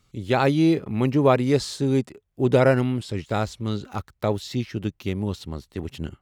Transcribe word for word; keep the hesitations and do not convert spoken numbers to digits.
یہِ آیہِ منجو واریرَس سۭتۍ اُدھارنم سجتا ہَس منٛز اکھ توسیع شُدٕ کیمیوَس منٛز تہِ وُچھنہٕ۔